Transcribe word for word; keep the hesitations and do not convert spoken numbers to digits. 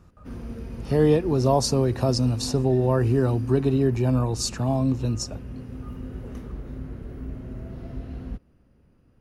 Harriet was also a cousin of Civil War hero Brigadier General Strong Vincent.